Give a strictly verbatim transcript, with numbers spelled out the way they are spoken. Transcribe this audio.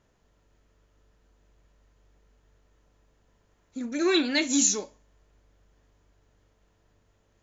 Люблю и ненавижу.